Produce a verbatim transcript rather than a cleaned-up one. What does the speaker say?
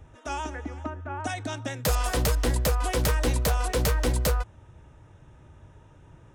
Estoy contento.